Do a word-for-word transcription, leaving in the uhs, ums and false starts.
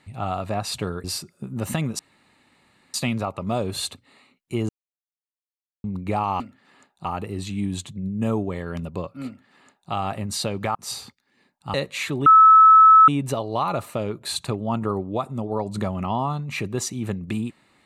uh, of Esther is the thing that stands out the most is God. God is used nowhere in the book. Mm. Uh, and so God's uh, actually leads a lot of folks to wonder what in the world's going on. Should this even be